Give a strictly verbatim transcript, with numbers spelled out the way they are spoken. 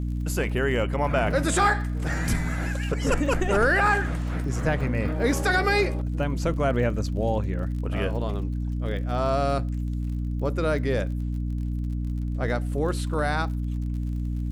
Sick, here we go. Come on back. It's a shark! He's attacking me. He's stuck on me! I'm so glad we have this wall here. What'd you uh, get? Hold on. I'm, okay, uh... what did I get? I got four scrap.